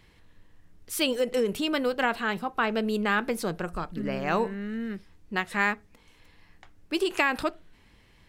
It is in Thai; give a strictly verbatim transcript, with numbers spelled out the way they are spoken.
สิ่งอื่นๆที่มนุษย์เราทานเข้าไปมันมีน้ำเป็นส่วนประกอบอยู่แล้วนะคะวิธีการทด